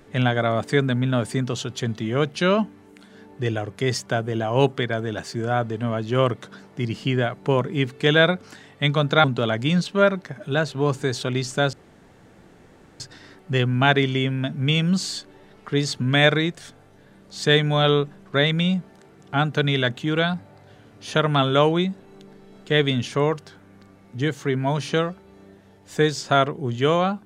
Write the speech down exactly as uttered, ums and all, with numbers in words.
en la grabación de mil novecientos ochenta y ocho de la Orquesta de la Ópera de la Ciudad de Nueva York, dirigida por Yves Keller, encontramos junto a la Ginsberg las voces solistas de Marilyn Mims, Chris Merritt, Samuel Ramey, Anthony LaCura, Sherman Lowe, Kevin Short, Jeffrey Mosher, César Ulloa,